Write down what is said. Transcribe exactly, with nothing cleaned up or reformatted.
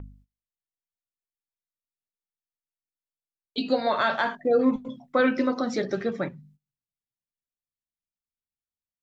¿Y como a, a qué ul- fue el último concierto que fue?